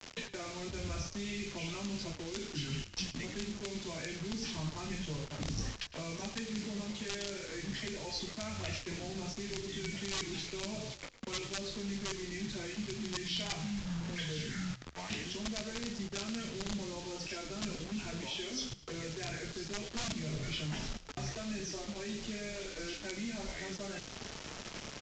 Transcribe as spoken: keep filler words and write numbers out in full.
در مورد مسیح کاملا متفاوت بوده. من فکر میکنم تا امروز هم همینطور هست. من فکر میکنم که این خیلی آسودتر هست که ما مسیح رو بذاریم توی روستا با لباس کنیم ببینیم تا این بدون شب چون برای دیدن اون ملاقات کردن اون همیشه در ابتدا اون میاد بشن. اصلا انسان هایی که طبیعی هم مثلا